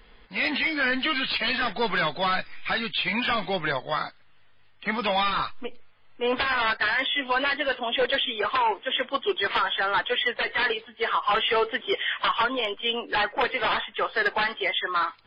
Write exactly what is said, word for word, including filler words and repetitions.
年轻的人就是钱上过不了关，还有情上过不了关，听不懂啊？明明白了，感恩师父。那这个同修就是以后就是不组织放生了，就是在家里自己好好修，自己好好念经，来过这个二十九岁的关节是吗？